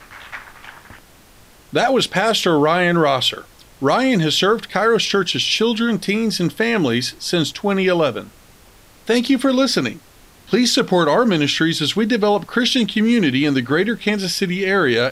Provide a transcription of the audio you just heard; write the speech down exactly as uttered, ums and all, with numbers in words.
That was Pastor Ryan Rosser. Ryan has served Kairos Church's children, teens, and families since twenty eleven. Thank you for listening. Please support our ministries as we develop Christian community in the greater Kansas City area